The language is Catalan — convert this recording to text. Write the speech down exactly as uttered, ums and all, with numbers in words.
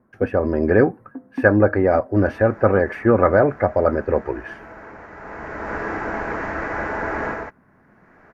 especialment greu, sembla que hi ha una certa reacció rebel cap a la metròpolis.